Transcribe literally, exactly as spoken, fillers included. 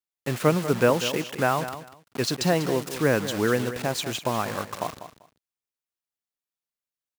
In front of the bell-shaped mouth is a tangle of threads wherein the passers-by are caught.